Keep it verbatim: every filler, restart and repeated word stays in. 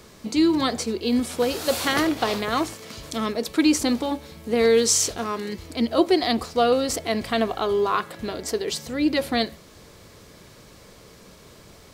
I do want to inflate the pad by mouth. Um, it's pretty simple. There's um, an open and close and kind of a lock mode. So there's three different